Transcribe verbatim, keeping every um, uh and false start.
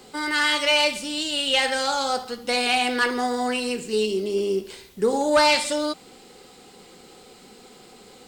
Una gresia tutte marmoni fini, due su